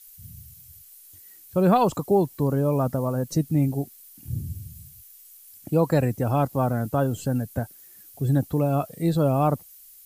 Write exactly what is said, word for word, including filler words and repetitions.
se oli hauska kulttuuri jollain tavalla, että sitten niinku Jokerit ja Hardware tajus sen, että kun sinne tulee isoja art,